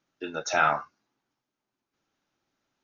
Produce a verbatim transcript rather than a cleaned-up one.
in the town.